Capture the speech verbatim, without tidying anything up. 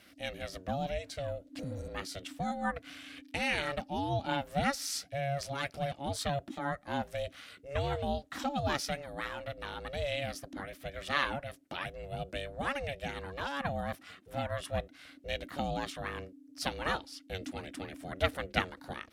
in his ability to message forward, and all of this is likely also part of the normal coalescing around a nominee as the party figures out if Biden will be running again or not, or if voters would need to coalesce around someone else in twenty twenty-four, different Democrat.